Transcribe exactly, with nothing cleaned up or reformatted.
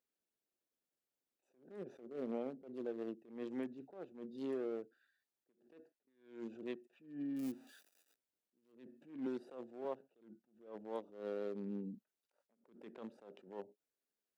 C'est vrai, c'est vrai, elle m'a même pas dit la vérité. Mais je me dis quoi? Je me dis euh, que peut-être que j'aurais pu, j'aurais pu le savoir qu'elle pouvait avoir euh, un côté comme ça, tu vois.